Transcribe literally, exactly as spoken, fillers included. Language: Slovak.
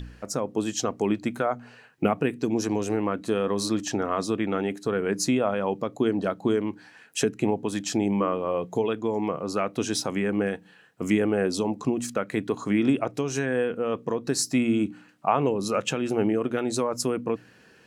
Opozičná politika, napriek tomu, že môžeme mať rozličné názory na niektoré veci, a ja opakujem, ďakujem všetkým opozičným kolegom za to, že sa vieme, vieme zomknúť v takejto chvíli. A to, že protesty, áno, začali sme my organizovať svoje protesty.